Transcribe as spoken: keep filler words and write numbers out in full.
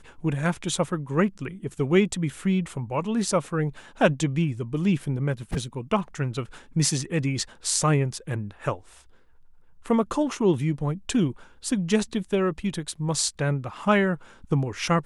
would have to suffer greatly if the way to be freed from bodily suffering had to be the belief in the metaphysical doctrines of Missus Eddy's Science and Health. From a cultural viewpoint, too, suggestive therapeutics must stand the higher, the more sharp